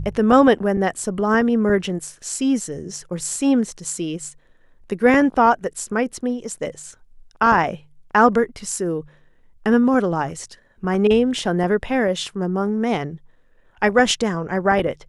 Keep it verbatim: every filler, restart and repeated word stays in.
At the moment when that sublime emergence ceases, or seems to cease, the grand thought that smites me is this: I, Albert Tissu, am immortalized. My name shall never perish from among men. I rush down, I write it.